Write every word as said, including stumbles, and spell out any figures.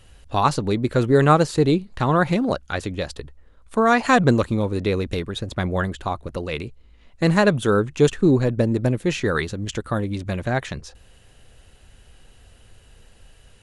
Possibly because we are not a city, town, or hamlet, I suggested, for I had been looking over the daily paper since my morning's talk with the lady, and had observed just who had been the beneficiaries of Mister Carnegie's benefactions.